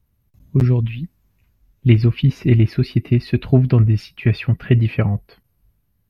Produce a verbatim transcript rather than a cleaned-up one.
Aujourd'hui, les offices et les sociétés se trouvent dans des situations très différentes.